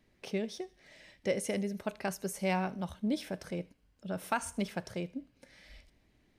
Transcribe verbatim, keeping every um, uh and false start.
Kirche. Der ist ja in diesem Podcast bisher noch nicht vertreten oder fast nicht vertreten.